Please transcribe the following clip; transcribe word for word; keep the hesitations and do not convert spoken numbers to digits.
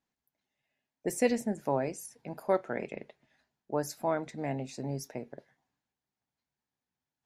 The Citizens Voice, Incorporated was formed to manage the newspaper.